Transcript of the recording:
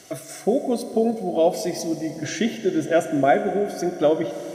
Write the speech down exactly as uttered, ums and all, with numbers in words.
Fokuspunkt, worauf sich so die Geschichte des ersten Mai beruft, sind, glaube ich,